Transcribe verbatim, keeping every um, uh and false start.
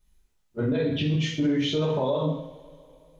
Önden iki buçuk lira, üç lira falan